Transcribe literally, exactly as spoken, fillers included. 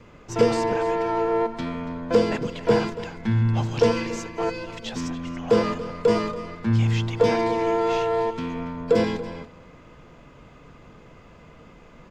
Zjemu spravedlivý. Nebuď pravda, hovorili sme o ní v čase minulém. Je vždy pravdivý.